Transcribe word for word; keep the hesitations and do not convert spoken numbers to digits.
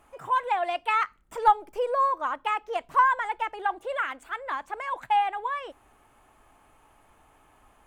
โคตรเลวเลยแกลงที่ลูกเหรอแกเกลียดพ่อมาแล้วแกไปลงที่หลานฉันเหรอฉันไม่โอเคนะเว้ย